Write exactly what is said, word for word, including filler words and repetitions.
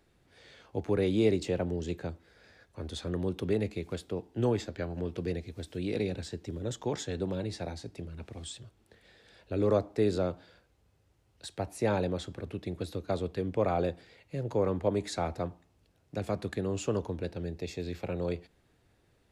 Oppure ieri c'era musica, quando sanno molto bene che questo, noi sappiamo molto bene che questo ieri era settimana scorsa e domani sarà settimana prossima. La loro attesa spaziale, ma soprattutto in questo caso temporale, è ancora un po' mixata dal fatto che non sono completamente scesi fra noi.